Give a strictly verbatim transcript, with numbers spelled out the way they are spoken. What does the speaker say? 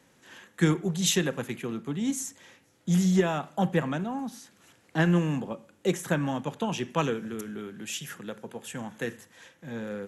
qu'au guichet de la préfecture de police, il y a en permanence un nombre extrêmement important, je n'ai pas le, le, le chiffre de la proportion en tête, euh,